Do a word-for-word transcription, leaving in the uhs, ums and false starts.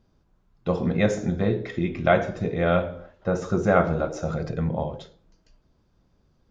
Doch im Ersten Weltkrieg leitete er das Reservelazarett im Ort.